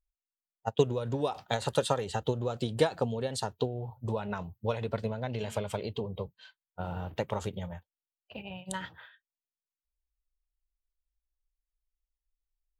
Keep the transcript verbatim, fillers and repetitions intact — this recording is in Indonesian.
satu dua dua eh satu sorry satu dua tiga kemudian satu dua enam. Boleh dipertimbangkan di level-level itu untuk uh, take profitnya, Mer. Oke, nah